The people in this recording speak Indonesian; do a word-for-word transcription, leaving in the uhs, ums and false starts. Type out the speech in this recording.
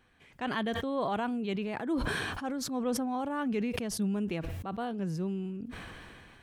Kan ada tuh orang jadi kayak aduh harus ngobrol sama orang, jadi kayak zooman tiap apa ngezoom